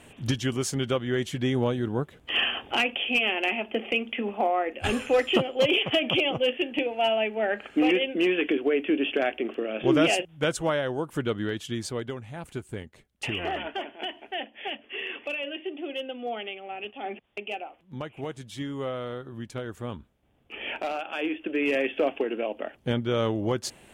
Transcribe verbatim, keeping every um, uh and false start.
Did you listen to W H U D while you would work? I can't. I have to think too hard. Unfortunately, I can't listen to it while I work. But music, in... music is way too distracting for us. Well, that's yes. that's why I work for W H U D, so I don't have to think too hard. But I listen to it in the morning a lot of times when I get up. Mike, what did you uh, retire from? Uh, I used to be a software developer. And uh, what's